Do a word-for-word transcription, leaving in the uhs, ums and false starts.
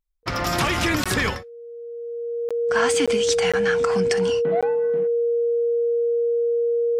体験せよ。汗出てきたよ、なんか本当に。